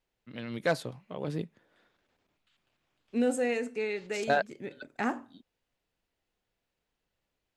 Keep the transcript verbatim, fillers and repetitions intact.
en mi caso, algo así. No sé, es que de O ahí... sea, Ah,